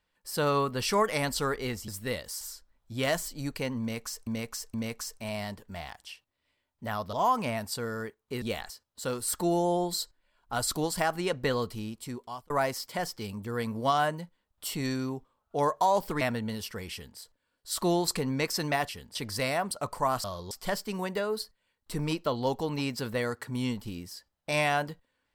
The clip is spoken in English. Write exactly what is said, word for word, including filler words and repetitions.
So the short answer is this. Yes, you can mix, mix, mix, and match. Now the long answer is yes. So schools, uh, schools have the ability to authorize testing during one, two, or all three exam administrations. Schools can mix and match exams across testing windows to meet the local needs of their communities. And